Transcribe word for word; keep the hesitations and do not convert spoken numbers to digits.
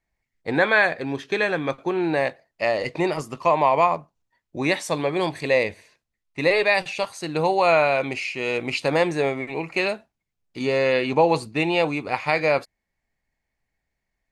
انما المشكله لما كنا آه، اتنين اصدقاء مع بعض ويحصل ما بينهم خلاف، تلاقي بقى الشخص اللي هو مش مش تمام زي ما بنقول كده ي- يبوظ الدنيا ويبقى حاجه.